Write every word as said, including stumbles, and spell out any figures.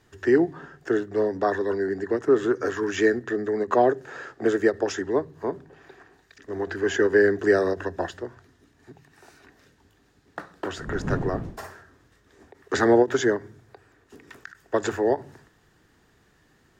barra dos mil vint-i-quatre, és, és urgent prendre un acord el més aviat possible. Eh? La motivació ve ampliada de la proposta. No sé que està clar. Passem a votació. Vots a favor?